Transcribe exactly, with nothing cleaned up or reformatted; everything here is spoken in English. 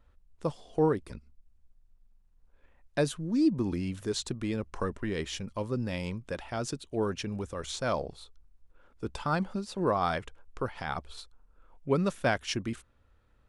the Horican, as we believe this to be an appropriation of the name that has its origin with ourselves. The time has arrived, perhaps, when the fact should be